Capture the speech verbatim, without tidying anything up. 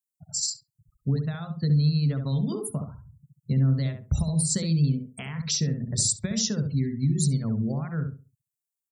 us without the need of a loofah. You know, that pulsating action, especially if you're using a water